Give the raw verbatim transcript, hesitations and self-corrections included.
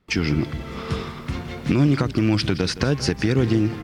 Чужину. Но никак не может ее достать за первый день.